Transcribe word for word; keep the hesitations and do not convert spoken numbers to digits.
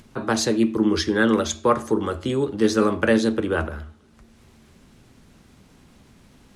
Va seguir promocionant l'esport formatiu des de l'empresa privada.